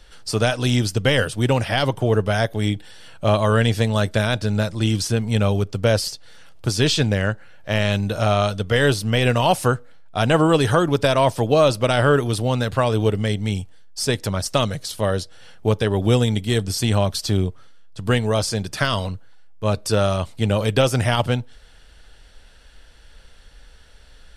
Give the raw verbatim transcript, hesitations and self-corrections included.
So that leaves the Bears. We don't have a quarterback, we uh, or anything like that, and that leaves them, you know, with the best position there. And uh, the Bears made an offer. I never really heard what that offer was, but I heard it was one that probably would have made me sick to my stomach as far as what they were willing to give the Seahawks to to bring Russ into town. But, uh, you know, it doesn't happen.